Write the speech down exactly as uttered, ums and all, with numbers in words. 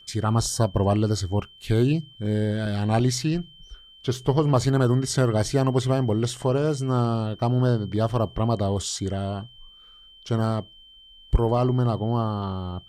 Η σειρά μας θα προβάλλεται σε φορ κέι ε, ανάλυση και στόχος μας είναι με την συνεργασία, όπως είπαμε πολλές φορές, να κάνουμε διάφορα πράγματα ως σειρά και να προβάλλουμε ακόμα